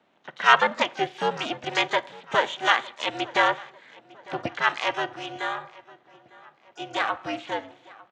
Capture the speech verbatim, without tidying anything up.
The carbon tax will soon be implemented to purge large emitters to become ever greener in their operations.